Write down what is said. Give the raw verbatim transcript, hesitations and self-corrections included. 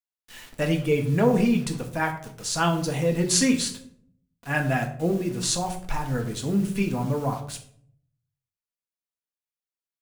that he gave no heed to the fact that the sounds ahead had ceased, and that only the soft patter of his own feet on the rocks